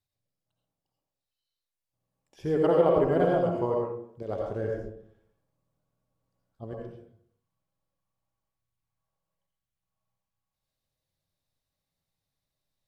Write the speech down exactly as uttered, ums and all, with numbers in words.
Sí, yo creo que la primera es la mejor de las tres. A mí,